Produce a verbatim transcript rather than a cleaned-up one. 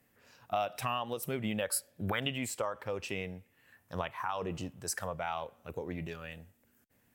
Uh, Tom, let's move to you next. When did you start coaching, and like how did you this come about? Like what were you doing?